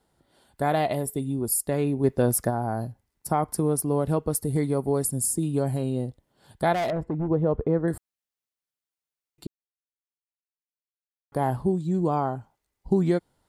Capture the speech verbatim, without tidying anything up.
God, I ask that you would stay with us, God. Talk to us, Lord. Help us to hear your voice and see your hand. God, I ask that you would help every God, who you are, who you're